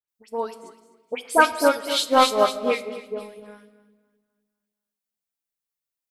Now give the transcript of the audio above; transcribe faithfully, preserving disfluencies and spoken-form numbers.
voices, or some sort of struggle appeared to be going on.